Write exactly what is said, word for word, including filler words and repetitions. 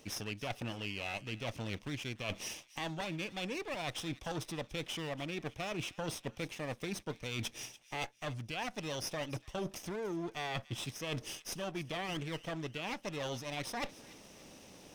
So they definitely, uh, they definitely appreciate that. Um, my na- my neighbor actually posted a picture. My neighbor Patty, she posted a picture on her Facebook page uh, of daffodils starting to poke through. Uh, she said, "Snow be darned, here come the daffodils." And I saw